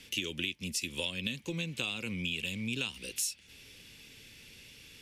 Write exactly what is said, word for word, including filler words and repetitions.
Ti obletnici vojne komentar Mire Milavec.